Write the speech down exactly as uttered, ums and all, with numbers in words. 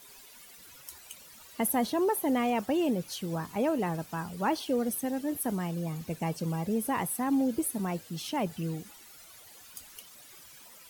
Hasashen masana ya bayyana cewa a yau Laraba washewar sararin samaniya da gajimare za a samu bisa maki sha biyu.